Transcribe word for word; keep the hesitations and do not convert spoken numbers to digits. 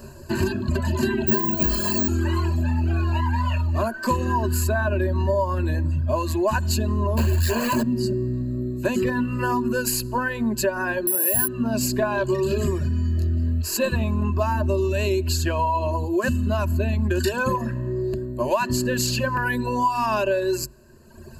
On a cold Saturday morning, I was watching Looney Tunes, thinking of the springtime in the sky blue, sitting by the lake shore with nothing to do but watch the shimmering waters